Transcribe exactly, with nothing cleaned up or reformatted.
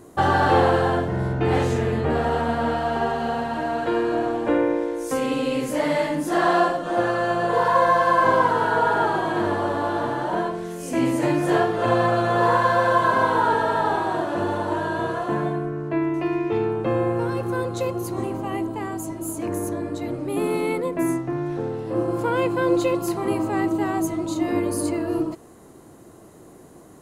twenty-five thousand journeys to